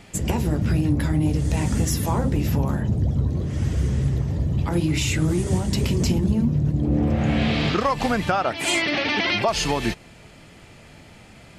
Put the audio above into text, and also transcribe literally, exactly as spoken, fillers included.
Ever pre-incarnated back this far before. Are you sure you want to continue? Rokumentarac. Vaš voditelj.